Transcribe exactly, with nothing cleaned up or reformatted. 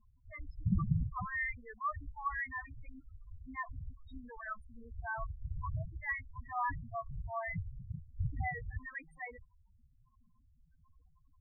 sense of color and you're looking for and everything, and that was teaching the world to me. So thank you guys for how I can vote for it, because I'm really excited